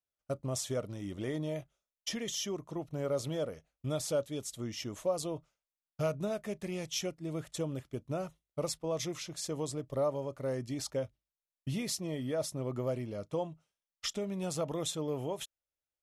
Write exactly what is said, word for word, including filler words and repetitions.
Атмосферные явления, чересчур крупные размеры на соответствующую фазу, однако три отчетливых темных пятна, расположившихся возле правого края диска, яснее ясного говорили о том, что меня забросило вовсе